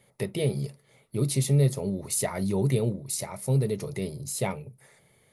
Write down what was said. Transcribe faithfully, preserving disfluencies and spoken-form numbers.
的电影，尤其是那种武侠有点武侠风的那种电影，像